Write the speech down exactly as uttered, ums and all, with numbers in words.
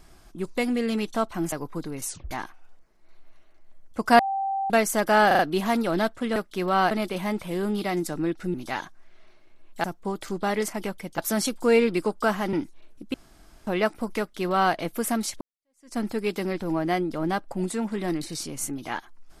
육백 밀리미터 방사고 보도했습니다. 북한 발사가 미한 연합훈련기와 에 대한 대응이라는 점을 분명합니다. 야사포 두 발을 사격했다. 앞선 십구 일 미국과 한 전략폭격기와 에프 삼십오 전투기 등을 동원한 연합 공중훈련을 실시했습니다.